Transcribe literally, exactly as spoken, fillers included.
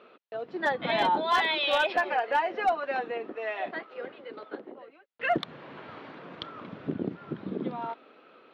落ちないから、さっき座ったから大丈夫だよ、全然。さっきよにんで乗ったんですよ。